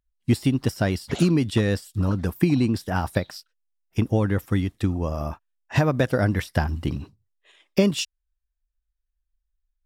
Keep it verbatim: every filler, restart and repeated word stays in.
you synthesize the images, you know, the feelings, the affects, in order for you to uh, have a better understanding. And